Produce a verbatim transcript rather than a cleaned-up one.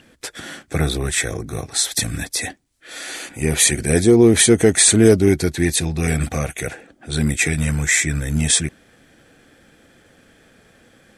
— прозвучал голос в темноте. «Я всегда делаю все как следует», — ответил Дуэйн Паркер. Замечание мужчины не слишком...